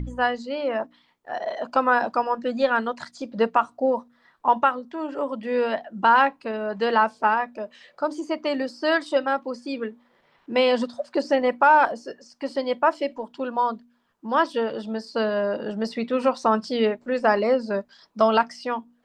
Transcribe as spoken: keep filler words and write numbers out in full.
envisager, heu heu, comme un comme on peut dire, un autre type de parcours. On parle toujours du bac, heu, de la fac, heu, comme si c'était le seul chemin possible. Mais je trouve que ce n'est pas ce ce que ce n'est pas fait pour tout le monde. Moi, je je me se je me suis toujours sentie, heu, plus à l'aise, heu, dans l'action.